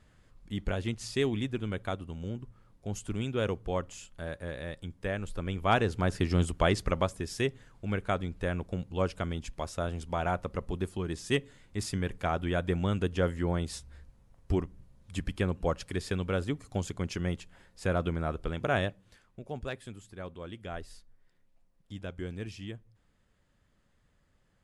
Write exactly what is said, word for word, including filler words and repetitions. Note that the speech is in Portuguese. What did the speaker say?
E para a gente ser o líder do mercado do mundo, construindo aeroportos é, é, é, internos também, várias mais regiões do país, para abastecer o mercado interno com, logicamente, passagens baratas para poder florescer esse mercado e a demanda de aviões por, de pequeno porte crescer no Brasil, que consequentemente será dominada pela Embraer. Um complexo industrial do óleo e gás e da bioenergia,